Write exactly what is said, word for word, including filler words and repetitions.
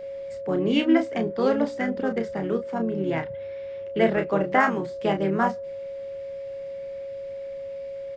disponibles en todos los centros de salud familiar. Les recordamos que además